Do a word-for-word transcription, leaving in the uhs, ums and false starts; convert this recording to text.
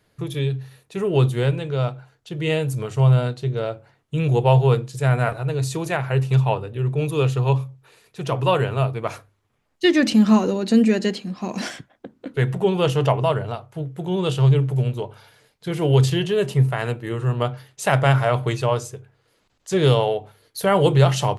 出去，就是我觉得那个这边怎么说呢？这个英国包括加拿大，它那个休假还是挺好的，就是工作的时候就找不到人了，对吧？这就挺好的，我真觉得这挺好的。对，不工作的时候找不到人了，不不工作的时候就是不工作，就是我其实真的挺烦的。比如说什么下班还要回消息，这个我虽然我比较少